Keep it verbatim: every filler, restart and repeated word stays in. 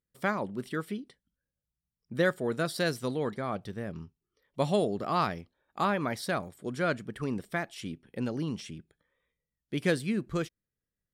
fouled with your feet? Therefore thus says the Lord God to them, Behold, I, I myself will judge between the fat sheep and the lean sheep, because you push